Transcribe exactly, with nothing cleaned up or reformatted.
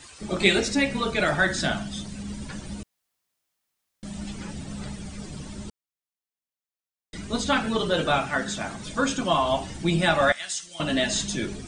Okay, let's take a look at our heart sounds. Let's talk a little bit about heart sounds. First of all, we have our S one and S two.